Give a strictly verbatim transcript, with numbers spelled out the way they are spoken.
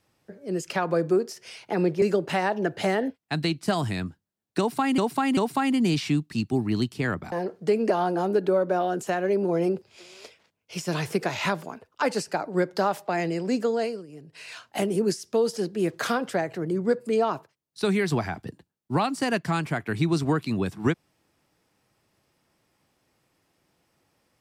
in his cowboy boots and with a legal pad and a pen. And they'd tell him, go find, go find, go find an issue people really care about. And ding dong on the doorbell on Saturday morning. He said, I think I have one. I just got ripped off by an illegal alien. And he was supposed to be a contractor and he ripped me off. So here's what happened. Ron said a contractor he was working with ripped